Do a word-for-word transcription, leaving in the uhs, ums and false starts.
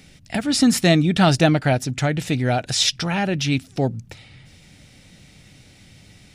Ever since then, Utah's Democrats have tried to figure out a strategy for